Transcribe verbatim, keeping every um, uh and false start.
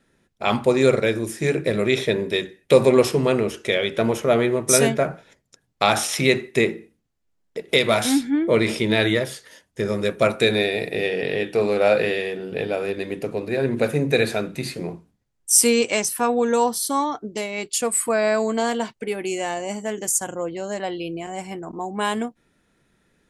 han podido reducir el origen de todos los humanos que habitamos ahora mismo el Sí. planeta a siete Evas Ujú. originarias de donde parten eh, eh, todo el, A- el- el A D N mitocondrial. Y me parece interesantísimo. Sí, es fabuloso. De hecho, fue una de las prioridades del desarrollo de la línea de genoma humano.